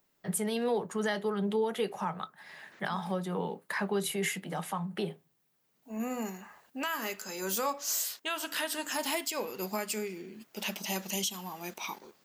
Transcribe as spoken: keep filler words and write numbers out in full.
记得因为我住在多伦多这块嘛，然后就开过去是比较方便。嗯，那还可以。有时候要是开车开太久了的话，就不太不太不太想往外跑了。